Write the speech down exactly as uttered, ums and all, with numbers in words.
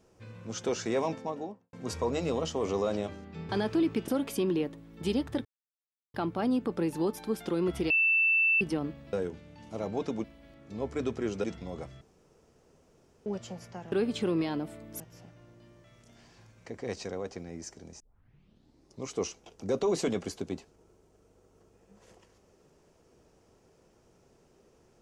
Ну что ж, я вам помогу в исполнении вашего желания. Анатолий Петров, сорок семь лет, директор компании по производству стройматериалов. Работы будет, но предупреждает много. Очень старый. Петрович Румянов. Какая очаровательная искренность. Ну что ж, готовы сегодня приступить?